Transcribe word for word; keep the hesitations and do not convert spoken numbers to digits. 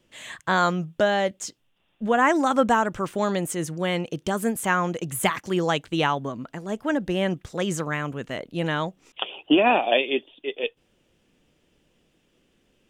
Um, but what I love about a performance is when it doesn't sound exactly like the album. I like when a band plays around with it, you know? Yeah, it's... It,